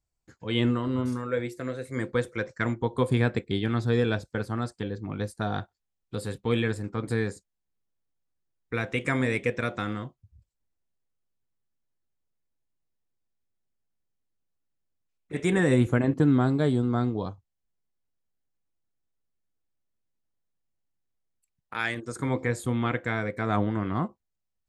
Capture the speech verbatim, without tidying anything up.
Oye, no, no, no lo he visto, no sé si me puedes platicar un poco. Fíjate que yo no soy de las personas que les molesta los spoilers, entonces platícame de qué trata, ¿no? ¿Qué tiene de diferente un manga y un mangua? Ah, entonces como que es su marca de cada uno, ¿no?